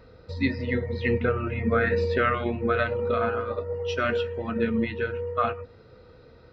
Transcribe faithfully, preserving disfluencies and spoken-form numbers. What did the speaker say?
This is used internally by Syro-Malankara Church for their major arch.